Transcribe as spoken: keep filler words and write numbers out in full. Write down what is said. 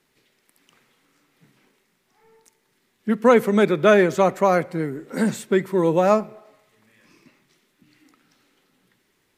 You pray for me today as I try to speak for a while.